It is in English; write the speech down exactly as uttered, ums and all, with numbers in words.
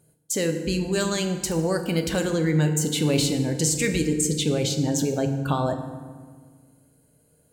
to be willing to work in a totally remote situation or distributed situation, as we like to call it.